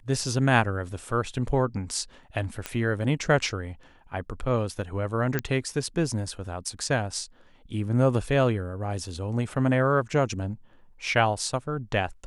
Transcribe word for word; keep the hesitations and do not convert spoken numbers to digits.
This is a matter of the first importance, and for fear of any treachery, I propose that whoever undertakes this business without success, even though the failure arises only from an error of judgment, shall suffer death.